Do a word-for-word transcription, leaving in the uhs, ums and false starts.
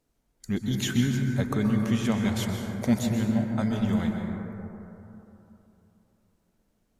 Le X-Wing a connu plusieurs versions, continuellement améliorées.